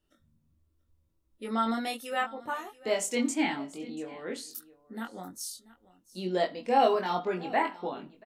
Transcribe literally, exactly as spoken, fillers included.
Your mama make you apple pie? Best in town, did yours? Not once. You let me go and I'll bring you back one.